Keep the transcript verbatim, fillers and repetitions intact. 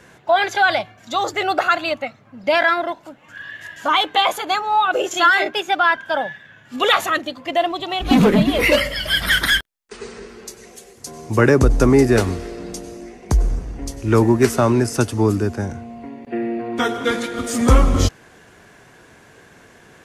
कौन से वाले? जो उस दिन उधार लिए थे। दे रहा हूँ, रुक भाई, पैसे दे। वो अभी शांति से बात करो। बुला शांति को। किधर है? मुझे मेरे पैसे चाहिए। बड़े बदतमीज है हम, लोगों के सामने सच बोल देते हैं।